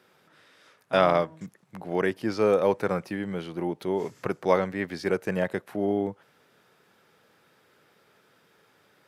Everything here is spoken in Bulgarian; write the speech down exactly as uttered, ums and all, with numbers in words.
А, говорейки за алтернативи, между другото, предполагам, вие визирате някакво